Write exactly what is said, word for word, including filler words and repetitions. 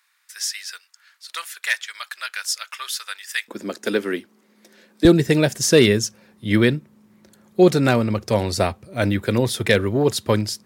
this season, so don't forget your McNuggets are closer than you think with McDelivery. The only thing left to say is, you in? Order now in the McDonald's app, and you can also get rewards points